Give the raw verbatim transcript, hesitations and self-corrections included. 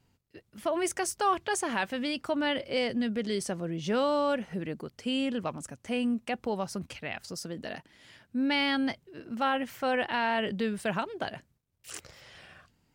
För om vi ska starta så här, för vi kommer eh, nu belysa vad du gör, hur det går till, vad man ska tänka på, vad som krävs och så vidare. Men varför är du förhandlare?